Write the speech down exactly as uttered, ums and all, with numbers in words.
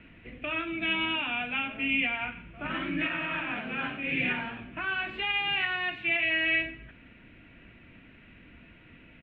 Banga Lafia, Banga Lafia, Hashe Hashe.